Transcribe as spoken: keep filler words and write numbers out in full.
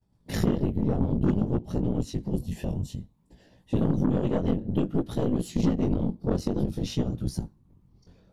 créent régulièrement de nouveaux prénoms aussi pour se différencier. J'ai donc voulu regarder de plus près le sujet des noms pour essayer de réfléchir à tout ça.